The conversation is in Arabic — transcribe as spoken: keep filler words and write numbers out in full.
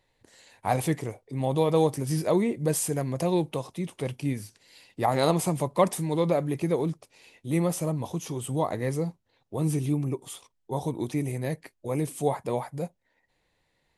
على فكرة الموضوع دوت لذيذ قوي، بس لما تاخده بتخطيط وتركيز. يعني انا مثلا فكرت في الموضوع ده قبل كده، قلت ليه مثلا ما اخدش اسبوع اجازة وانزل يوم الاقصر واخد اوتيل هناك والف واحدة واحدة،